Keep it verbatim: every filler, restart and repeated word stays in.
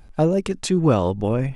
I like it too well, boy.